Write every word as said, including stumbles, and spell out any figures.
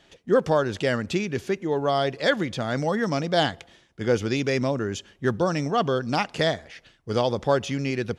Your part is guaranteed to fit your ride every time or your money back. Because with eBay Motors, you're burning rubber, not cash. With all the parts you need at the